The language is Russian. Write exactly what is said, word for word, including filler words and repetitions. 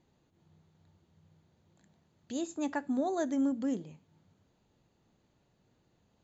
песня как молоды мы были